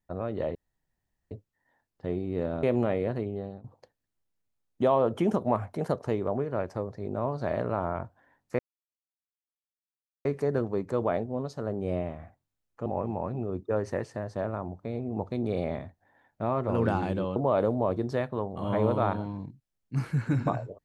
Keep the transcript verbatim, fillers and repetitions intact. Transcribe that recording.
nói vậy. Thì uh, game này uh, thì uh, do chiến thuật mà chiến thuật thì bạn biết rồi, thường thì nó sẽ là cái cái, cái đơn vị cơ bản của nó sẽ là nhà, có mỗi mỗi người chơi sẽ sẽ sẽ là một cái một cái nhà đó rồi. Lâu đài rồi. Đúng rồi, đúng rồi, chính xác luôn. Oh. Hay quá ta.